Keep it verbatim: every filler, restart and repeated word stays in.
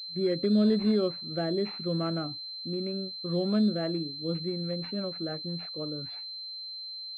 The etymology of Vallis Romana, meaning Roman valley, was the invention of Latin scholars.